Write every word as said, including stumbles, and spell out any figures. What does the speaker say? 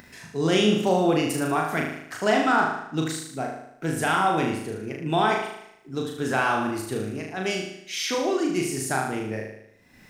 Lean forward into the microphone. Clemmer looks like bizarre when he's doing it. Mike looks bizarre when he's doing it. I mean, surely this is something that